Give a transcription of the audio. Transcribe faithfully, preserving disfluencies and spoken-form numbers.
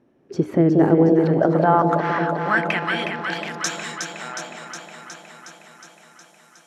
امتثال لأوامر الأخلاق وكمال